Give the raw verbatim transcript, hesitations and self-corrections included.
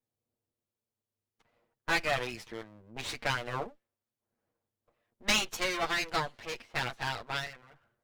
I got Eastern Michigan. Me too, I ain't gonna pick South Alabama.